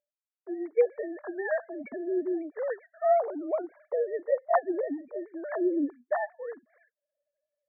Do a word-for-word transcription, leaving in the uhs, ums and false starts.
Musician American comedian George Carlin once stated that evidence is lying backwards.